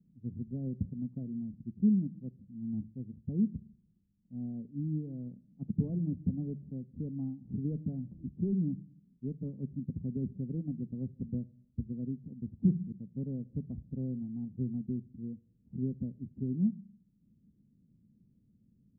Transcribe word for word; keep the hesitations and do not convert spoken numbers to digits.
зажигают ханукальный светильник, вот он у нас тоже стоит, и актуальной становится тема света и тени, и это очень подходящее время для того, чтобы поговорить об искусстве, которое все построено на взаимодействии света и тени.